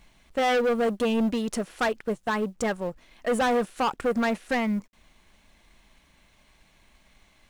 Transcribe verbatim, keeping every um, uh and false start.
Fair will the game be to fight with thy devil, as I have fought with my friend.